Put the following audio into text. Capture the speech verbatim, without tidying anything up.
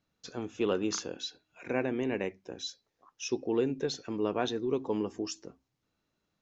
enfiladisses, rarament erectes, suculentes amb la base dura com la fusta.